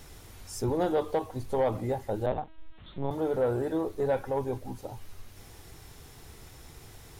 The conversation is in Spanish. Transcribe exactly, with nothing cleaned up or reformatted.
Según el doctor Cristóbal Díaz Ayala, su nombre verdadero era Claudio Cuza.